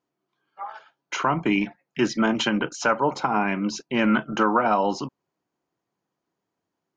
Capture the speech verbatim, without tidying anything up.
Trumpy is mentioned several times in Durrell's